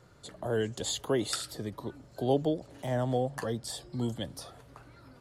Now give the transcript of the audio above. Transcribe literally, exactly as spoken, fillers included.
are a disgrace to the global animal rights movement.